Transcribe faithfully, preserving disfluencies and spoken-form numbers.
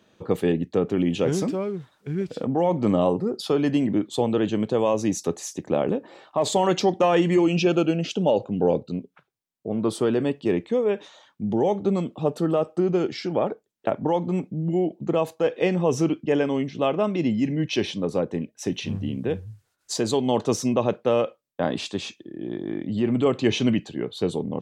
kafeye gitti, hatırlayacaksın. Evet abi. Evet. Brogdon'u aldı. Söylediğin gibi son derece mütevazi istatistiklerle. Ha sonra çok daha iyi bir oyuncuya da dönüştü Malcolm Brogdon. Onu da söylemek gerekiyor ve Brogdon'un hatırlattığı da şu var. Yani Brogdon bu draftta en hazır gelen oyunculardan biri. yirmi üç yaşında zaten seçildiğinde. Sezonun ortasında hatta yani işte yirmi dört yaşını bitiriyor sezonun